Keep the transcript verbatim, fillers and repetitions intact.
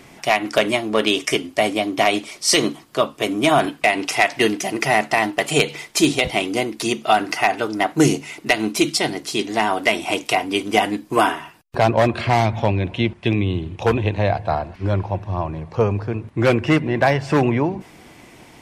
การก็ยังบ่ดีขึ้นแต่อย่างใดซึ่งก็เป็นย้อนการขาดดุลการค้าต่างประเทศที่เฮ็ดให้เงินกีบอ่อนค่าลงนับมือดังที่เจ้าหน้าที่ลาวได้ให้การยืนยันว่าการอ่อนค่าของเงินกีบจึงมีผลเห็นให้อัตราเงินของพวกเรานี่เพิ่มขึ้นเงินกีบนี้ได้สูงอยู่